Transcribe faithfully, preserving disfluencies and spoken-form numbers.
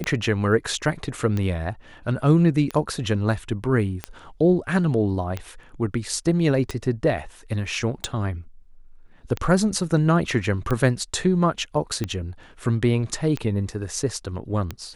nitrogen were extracted from the air and only the oxygen left to breathe, all animal life would be stimulated to death in a short time. The presence of the nitrogen prevents too much oxygen from being taken into the system at once.